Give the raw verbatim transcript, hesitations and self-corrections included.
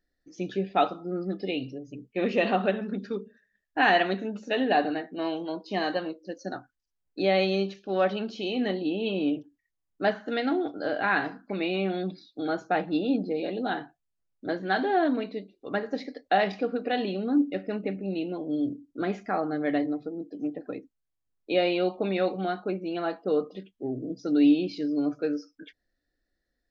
sentir falta dos nutrientes, assim, porque o geral era muito, ah, era muito industrializado, né? Não, não tinha nada muito tradicional. E aí, tipo, Argentina ali, mas também não, ah, comer uns, umas parrillas e olha lá. Mas nada muito, tipo, mas eu acho que, acho que eu fui pra Lima, eu fiquei um tempo em Lima, um, uma escala, na verdade, não foi muito, muita coisa. E aí eu comi alguma coisinha lá que outra, tipo, uns sanduíches, umas coisas, tipo,